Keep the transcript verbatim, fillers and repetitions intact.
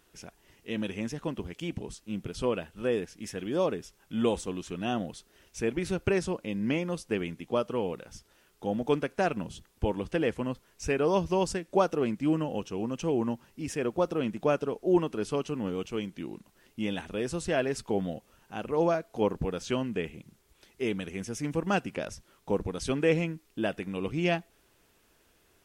O sea, emergencias con tus equipos, impresoras, redes y servidores, lo solucionamos. Servicio expreso en menos de veinticuatro horas. ¿Cómo contactarnos? Por los teléfonos cero dos uno dos, cuatro dos uno, ocho uno ocho uno y cero cuatro dos cuatro, uno tres ocho, nueve ocho dos uno. Y en las redes sociales como arroba Corporación Degen. Emergencias informáticas. Corporación Degen, la tecnología